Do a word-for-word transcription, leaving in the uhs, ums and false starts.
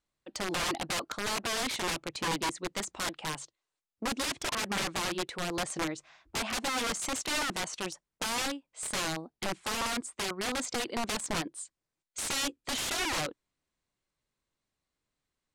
to learn about collaboration opportunities with this podcast. We'd love to add more value to our listeners by having you assist our investors buy, sell, and finance their real estate investments. See the show notes.